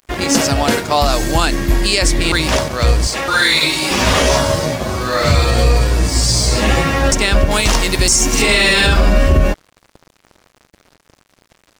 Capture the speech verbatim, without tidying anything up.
pieces I wanted to call out. One, E S P N free throws. Free throws. Standpoint, individual stem.